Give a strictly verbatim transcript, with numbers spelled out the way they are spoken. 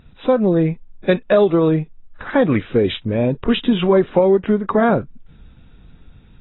Suddenly, an elderly, kindly-faced man pushed his way forward through the crowd.